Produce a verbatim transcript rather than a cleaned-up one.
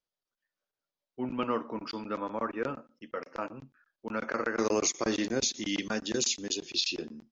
Un menor consum de memòria i, per tant, una càrrega de les pàgines i imatges més eficient.